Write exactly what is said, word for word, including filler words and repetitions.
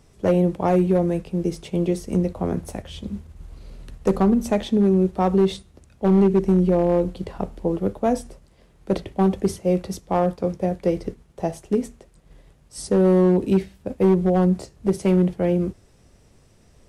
explain why you are making these changes in the comment section. The comment section will be published only within your GitHub pull request, but it won't be saved as part of the updated test list. So if you want the same infra-